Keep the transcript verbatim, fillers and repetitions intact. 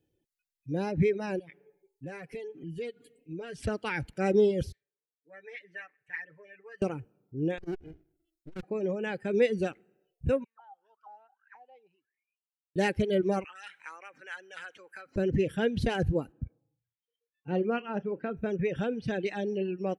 ما في مانع، لكن زد ما استطعت قميص ومئزر، تعرفون الوزرة، يكون هناك مئزر ثم غطاء عليه. لكن المرأة عرفنا أنها تكفن في خمسة أثواب، المرأة تكفن في خمسة، لأن